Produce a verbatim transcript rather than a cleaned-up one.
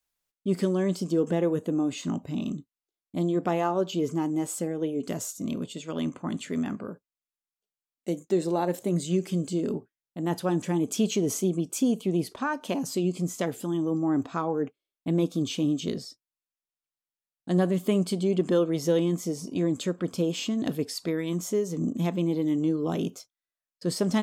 You can learn to deal better with emotional pain. And your biology is not necessarily your destiny, which is really important to remember. There's a lot of things you can do. And that's why I'm trying to teach you the C B T through these podcasts so you can start feeling a little more empowered and making changes. Another thing to do to build resilience is your interpretation of experiences and having it in a new light. So sometimes